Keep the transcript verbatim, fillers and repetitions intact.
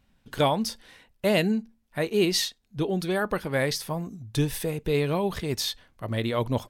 krant. En hij is de ontwerper geweest van de V P R O-gids, waarmee hij ook nog